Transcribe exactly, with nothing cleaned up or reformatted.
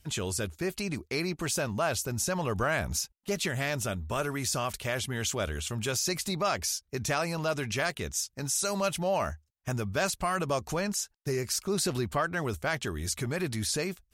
at fifty to eighty percent less than similar brands. Get your hands on buttery soft cashmere sweaters from just sixty bucks, Italian leather jackets, and so much more. And the best part about Quince, they exclusively partner with factories committed to safe,